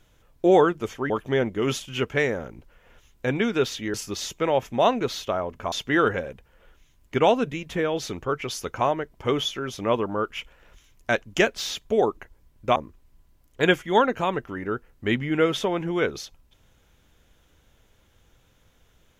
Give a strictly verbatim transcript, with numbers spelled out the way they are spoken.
Or the Three-Orc-Man Goes to Japan. And new this year is the spin-off manga-styled comic Spearhead. Get all the details and purchase the comic, posters, and other merch at get spork dot com. And if you aren't a comic reader, maybe you know someone who is.